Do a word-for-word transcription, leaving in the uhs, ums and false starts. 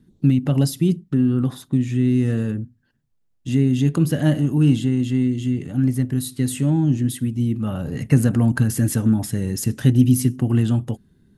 Mais par la suite, euh, lorsque j'ai euh, j'ai j'ai comme ça, euh, oui, j'ai j'ai j'ai analysé un peu la situation, je me suis dit, bah, Casablanca, sincèrement, c'est c'est très difficile pour les gens